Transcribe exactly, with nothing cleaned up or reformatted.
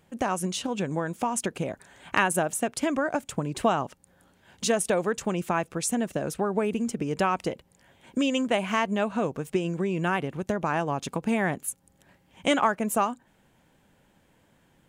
one thousand children were in foster care as of September of twenty twelve. Just over twenty-five percent of those were waiting to be adopted, meaning they had no hope of being reunited with their biological parents. In Arkansas,